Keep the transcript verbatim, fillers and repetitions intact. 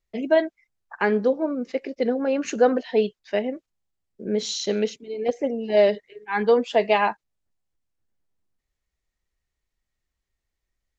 تقريبا عندهم فكرة ان هم يمشوا جنب الحيط، فاهم؟ مش مش من الناس اللي اللي عندهم شجاعة.